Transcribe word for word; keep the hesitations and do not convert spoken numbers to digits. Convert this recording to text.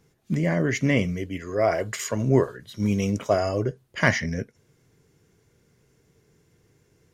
The Irish name may be derived from words meaning cloud, passionate.